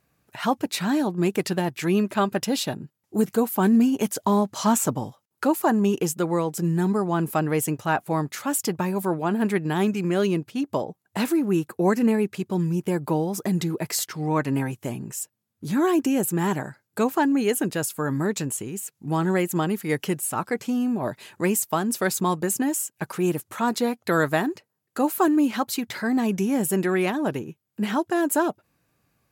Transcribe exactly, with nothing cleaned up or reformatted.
help a child make it to that dream competition. With GoFundMe, it's all possible. GoFundMe is the world's number one fundraising platform trusted by over one hundred ninety million people. Every week, ordinary people meet their goals and do extraordinary things. Your ideas matter. GoFundMe isn't just for emergencies. Want to raise money for your kid's soccer team or raise funds for a small business, a creative project, or event? GoFundMe helps you turn ideas into reality. And help adds up.